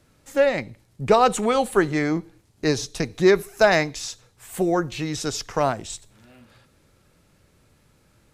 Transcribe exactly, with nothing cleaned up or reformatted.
thing. God's will for you is to give thanks for Jesus Christ.